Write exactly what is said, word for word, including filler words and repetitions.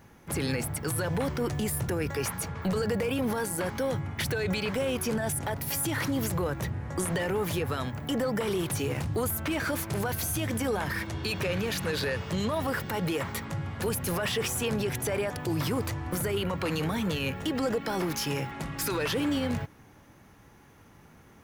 заботу и стойкость. Благодарим вас за то, что оберегаете нас от всех невзгод. Здоровья вам и долголетия, успехов во всех делах и, конечно же, новых побед. Пусть в ваших семьях царят уют, взаимопонимание и благополучие. С уважением,